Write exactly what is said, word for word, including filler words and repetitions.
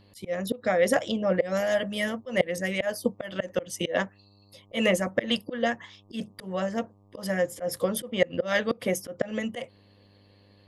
en su cabeza y no le va a dar miedo poner esa idea súper retorcida en esa película y tú vas a, o sea, estás consumiendo algo que es totalmente